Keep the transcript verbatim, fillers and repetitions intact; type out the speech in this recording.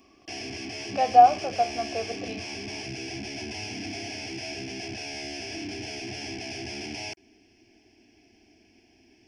Гадалка, как на тэ вэ три.